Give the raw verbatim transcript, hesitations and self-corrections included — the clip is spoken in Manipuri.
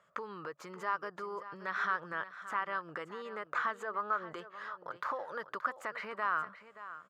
ꯄꯨꯝꯕ ꯆꯤꯟꯖꯥꯛ ꯑꯗꯨ ꯅꯍꯥꯛꯅ ꯆꯥꯔꯝꯒꯅꯤꯅ ꯊꯥꯖꯕ ꯉꯝꯗꯦ꯫ ꯑꯣꯟꯊꯣꯛꯅ ꯇꯨꯀꯠꯆꯈ꯭ꯔꯦꯗꯥ!